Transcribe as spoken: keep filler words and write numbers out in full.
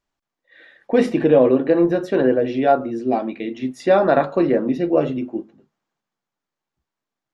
Questi creò l'organizzazione della Jihad islamica egiziana raccogliendo i seguaci di Qutb.